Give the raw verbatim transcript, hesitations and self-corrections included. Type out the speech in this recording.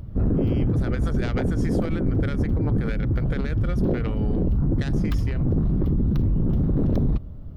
Y pues a veces, a veces sí suelen meter así como que de repente letras, pero casi siempre